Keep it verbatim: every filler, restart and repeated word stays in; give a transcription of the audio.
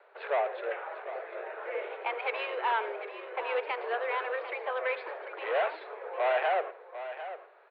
Scotch, yeah. And have you um have you have you attended other anniversary celebrations of the Queen? Yes, I have. I have.